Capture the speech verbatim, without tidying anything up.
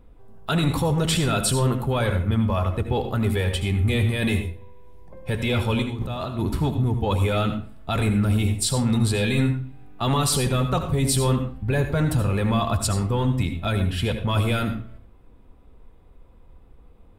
Anin khom na china chuan choir member te po ani ve thin nge nge ni hetia Hollywood a lu thuk nu po hian arin na hi chom nung zelin ama soidan tak phei chuan Black Panther lema achang don ti arin riat ma hian